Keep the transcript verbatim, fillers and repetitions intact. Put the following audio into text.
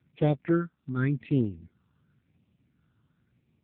Chapter nineteen.